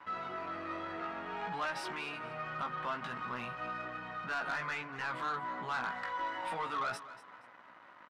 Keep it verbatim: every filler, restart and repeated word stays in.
Bless me abundantly, that I may never lack for the rest